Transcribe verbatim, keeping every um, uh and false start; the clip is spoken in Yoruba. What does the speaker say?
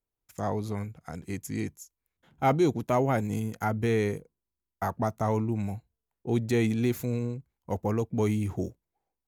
thousand eighty-eight. Abẹ́òkúta wà ní abẹ́ àpáta Olúmọ. Ó jẹ́ ilé fún ọ̀pọ̀lọpọ̀ ihò